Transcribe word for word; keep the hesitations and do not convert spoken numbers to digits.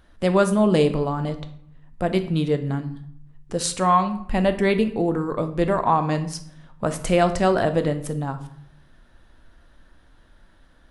There was no label on it, but it needed none. The strong, penetrating odor of bitter almonds was telltale evidence enough.